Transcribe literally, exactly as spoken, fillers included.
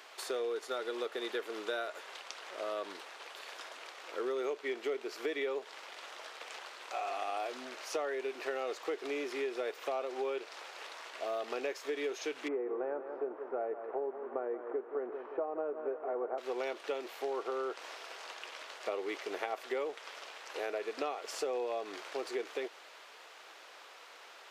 so it's not going to look any different than that. Um, I really hope you enjoyed this video. Uh, I'm sorry it didn't turn out as quick and easy as I thought it would. Uh, my next video should be a lamp, since I told my good friend Shauna that I would have the lamp done for her about a week and a half ago, and I did not. So um, once again, thank